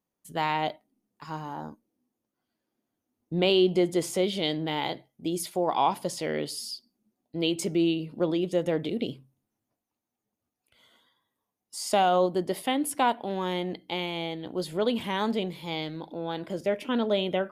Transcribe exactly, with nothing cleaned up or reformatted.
that uh, made the decision that these four officers need to be relieved of their duty. So the defense got on and was really hounding him on, because they're trying to lay their